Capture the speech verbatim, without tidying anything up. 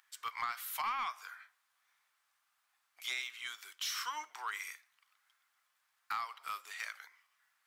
But my Father gave you the true bread out of the heaven.